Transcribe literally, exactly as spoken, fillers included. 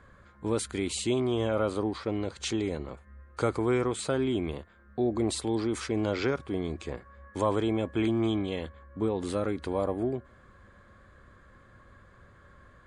воскресение разрушенных членов, как в Иерусалиме огонь, служивший на жертвеннике, во время пленения был зарыт во рву,